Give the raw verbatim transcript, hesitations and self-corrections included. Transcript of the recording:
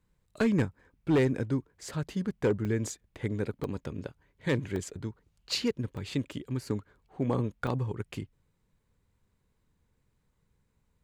ꯑꯩꯅ ꯄ꯭ꯂꯦꯟ ꯑꯗꯨ ꯁꯥꯊꯤꯕ ꯇꯔꯕꯨꯂꯦꯟꯁ ꯊꯦꯡꯅꯔꯛꯄ ꯃꯇꯝꯗ ꯍꯦꯟ-ꯔꯦꯁꯠ ꯑꯗꯨ ꯆꯦꯠꯅ ꯄꯥꯏꯁꯤꯟꯈꯤ ꯑꯃꯁꯨꯡ ꯍꯨꯃꯥꯡ ꯀꯥꯕ ꯍꯧꯔꯛꯈꯤ ꯫